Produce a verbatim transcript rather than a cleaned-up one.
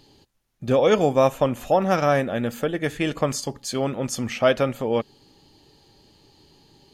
Der Euro war von vornherein eine völlige Fehlkonstruktion und zum Scheitern verurteilt.